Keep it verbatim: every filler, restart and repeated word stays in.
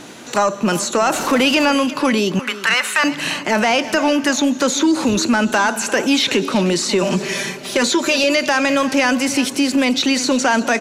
Trautmannsdorf, Kolleginnen und Kollegen, betreffend Erweiterung des Untersuchungsmandats der Ischgl-Kommission. Ich ersuche jene Damen und Herren, die sich diesem Entschließungsantrag